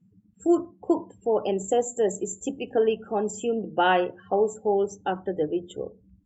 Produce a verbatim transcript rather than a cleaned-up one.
Food cooked for ancestors is typically consumed by households after the ritual.